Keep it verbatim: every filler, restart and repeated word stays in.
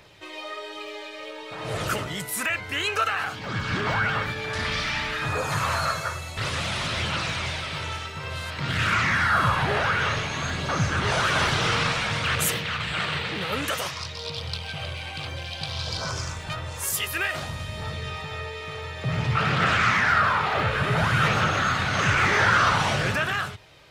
こいつでビンゴだ。なんだと。沈め。無駄だ。